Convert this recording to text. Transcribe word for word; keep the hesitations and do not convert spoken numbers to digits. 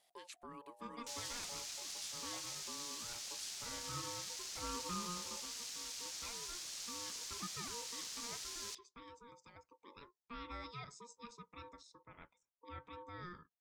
Each bird of earth super rápido.